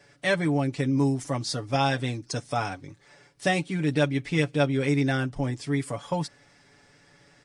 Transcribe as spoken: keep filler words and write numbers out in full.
everyone can move from surviving to thriving. Thank you to W P F W eighty-nine point three for hosting.